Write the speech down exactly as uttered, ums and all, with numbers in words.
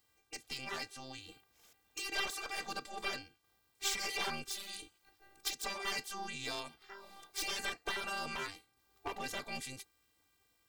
一定要注意。医疗设备库的部分，血氧机这种要注意哦。现在打了麦，我不会再讲讯息。